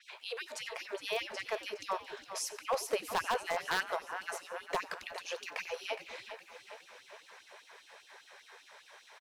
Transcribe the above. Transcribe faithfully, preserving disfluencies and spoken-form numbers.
Iba vďaka mne, vďaka tejto sprostej fáze, áno, nazvem tak, pretože taká je,